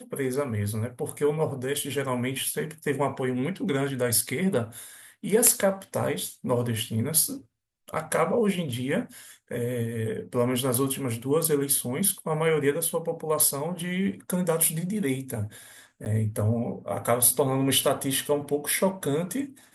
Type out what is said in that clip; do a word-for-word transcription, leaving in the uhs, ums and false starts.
surpresa mesmo, né? Porque o Nordeste geralmente sempre teve um apoio muito grande da esquerda e as capitais nordestinas acabam hoje em dia, eh, pelo menos nas últimas duas eleições, com a maioria da sua população de candidatos de direita. Eh, então, acaba se tornando uma estatística um pouco chocante